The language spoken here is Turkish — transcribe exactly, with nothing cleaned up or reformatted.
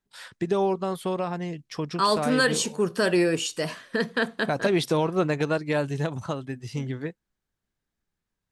Bir de oradan sonra hani çocuk Altınlar sahibi işi o- kurtarıyor işte. ya tabii işte orada da ne kadar geldiğine bağlı dediğin gibi.